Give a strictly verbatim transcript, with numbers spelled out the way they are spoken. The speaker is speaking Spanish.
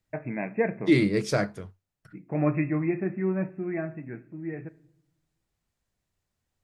al final, ¿cierto? Sí, exacto. Como si yo hubiese sido un estudiante, yo estuviese